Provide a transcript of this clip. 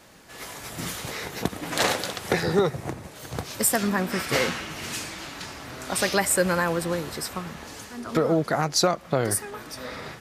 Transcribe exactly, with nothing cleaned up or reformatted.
It's seven pounds fifty. That's like less than an hour's wage, it's fine. But it all adds up, though.